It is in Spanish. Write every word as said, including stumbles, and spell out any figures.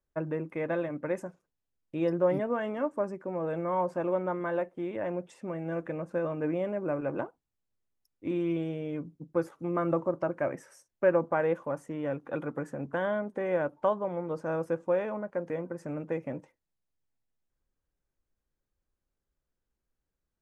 al del que era la empresa. Y el Y, dueño, dueño fue así como de, no, o sea, algo anda mal aquí, hay muchísimo dinero que no sé de dónde viene, bla, bla, bla. Y pues mandó cortar cabezas, pero parejo, así al, al representante, a todo mundo, o sea, se fue una cantidad impresionante de gente.